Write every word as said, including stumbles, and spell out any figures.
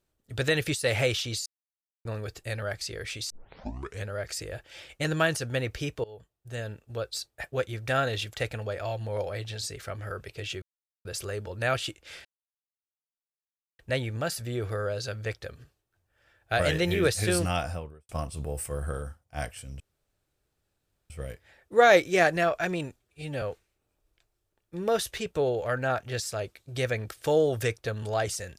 But then if you say, hey, she's struggling with anorexia or she's anorexia, in the minds of many people, then what's what you've done is you've taken away all moral agency from her because you've this label. Now she, now you must view her as a victim, uh, right. and then you Who, assume who's not held responsible for her actions. Right. Right. Yeah. Now, I mean, you know, most people are not just like giving full victim license